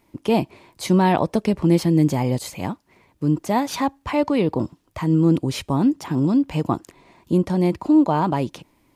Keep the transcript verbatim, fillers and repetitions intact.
주말 어떻게 보내셨는지 알려주세요. 문자 샵 팔구일공, 단문 오십 원, 장문 백 원, 인터넷 콩과 마이크